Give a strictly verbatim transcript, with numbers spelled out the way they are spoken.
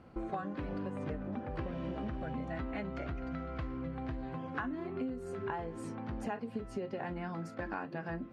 von interessierten Kunden und Kundinnen entdeckt. Anne ist als zertifizierte Ernährungsberaterin